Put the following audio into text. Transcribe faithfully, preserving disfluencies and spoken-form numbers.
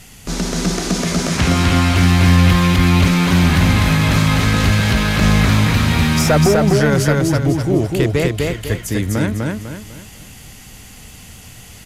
Ça bouge, ça bouge, ça bouge beaucoup au Québec, Québec effectivement. effectivement.